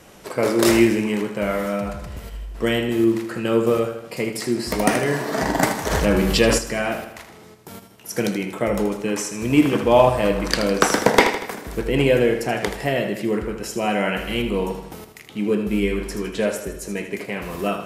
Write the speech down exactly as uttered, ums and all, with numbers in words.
because we're using it with our uh, brand new Canova K two slider that we just got. It's going to be incredible with this. And we needed a ball head because with any other type of head, if you were to put the slider on an angle, you wouldn't be able to adjust it to make the camera level.